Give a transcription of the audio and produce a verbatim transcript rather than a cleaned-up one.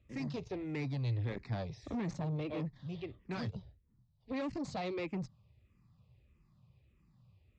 I think it's a Megan in her case. I'm going to say Megan. Oh, Megan. No. We often say Megan's